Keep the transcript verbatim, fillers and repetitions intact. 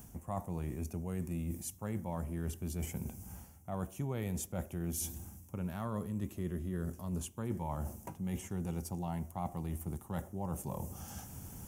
properly is the way the spray bar here is positioned. Our Q A inspectors put an arrow indicator here on the spray bar to make sure that it's aligned properly for the correct water flow.